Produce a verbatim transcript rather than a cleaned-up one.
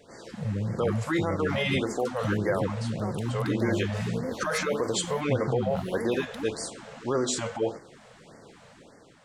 So three hundred eighty to four hundred gallons. So what you do is you crush it up with a spoon in a bowl. I did it. It's really simple.